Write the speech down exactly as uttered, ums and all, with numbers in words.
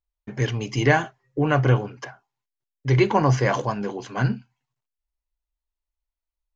permitirá una pregunta: ¿de qué conoce a Juan de Guzmán?